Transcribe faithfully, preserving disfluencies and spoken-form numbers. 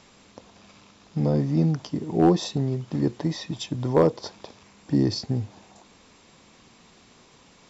новинки осени две тысячи двадцать песни